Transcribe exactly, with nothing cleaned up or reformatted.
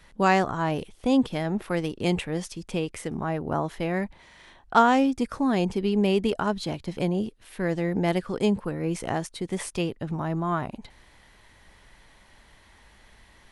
While I thank him for the interest he takes in my welfare, I decline to be made the object of any further medical inquiries as to the state of my mind.